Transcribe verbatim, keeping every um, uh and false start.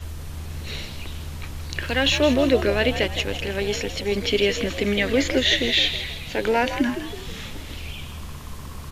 Хорошо, буду говорить отчетливо, если тебе интересно. Ты меня выслушаешь. Согласна?